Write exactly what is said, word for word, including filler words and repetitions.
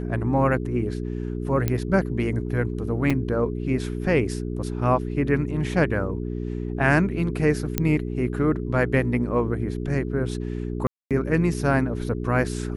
and more at ease, for his back being turned to the window, his face was half hidden in shadow, and in case of need he could, by bending over his papers, conceal any sign of surprise